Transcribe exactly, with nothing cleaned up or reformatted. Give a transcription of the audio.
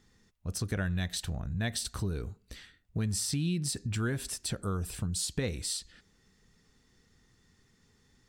Let's look at our next one. Next clue. When seeds drift to Earth from space,